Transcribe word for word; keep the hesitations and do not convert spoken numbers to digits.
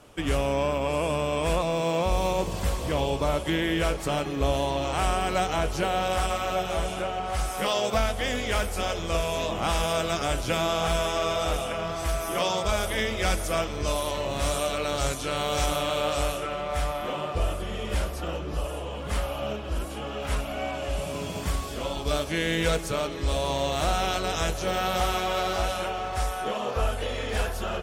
يوم يوم بقية الله على أجل يوم بقية الله على أجل يوم بقية الله على أجل يوم بقية الله على أجل يوم بقية الله على أجل